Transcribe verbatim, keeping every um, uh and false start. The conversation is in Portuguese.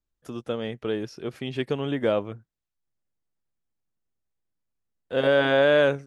Tudo também pra isso. Eu fingia que eu não ligava. É,